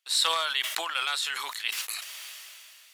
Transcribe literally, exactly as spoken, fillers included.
Så er l'épaule, là, sur le hook rythme.